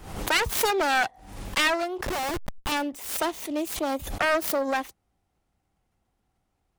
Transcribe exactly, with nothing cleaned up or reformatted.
That summer, Aaron Cook and Stephanie Smith also left